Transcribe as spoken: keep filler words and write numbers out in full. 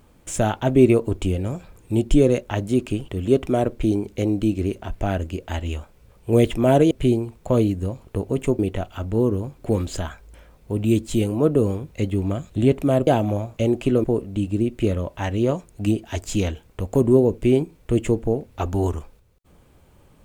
Sa abiriyo otieno nitiere Ajiki to liet mar piny en digri apar gi ariyo. Ng'wech mar piny koidho to ochopo mita aboro kuom sa. Odiechieng' modong' e juma, liet mar yamo en kilo digri piero ariyo gi achiel to koduogo piny to chopo aboro.